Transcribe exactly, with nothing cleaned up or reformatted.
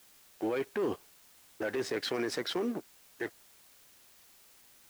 y two, that is x one is x one,